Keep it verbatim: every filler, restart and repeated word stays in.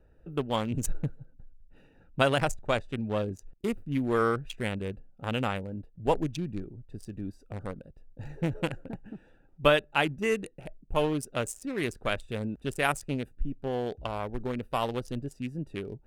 the ones. My last question was, if you were stranded on an island, what would you do to seduce a hermit? But I did pose a serious question, just asking if people uh, were going to follow us into season two.